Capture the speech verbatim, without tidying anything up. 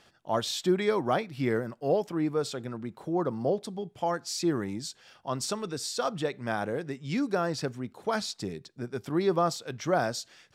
our studio right here, and all three of us are going to record a multiple-part series on some of the subject matter that you guys have requested that the three of us address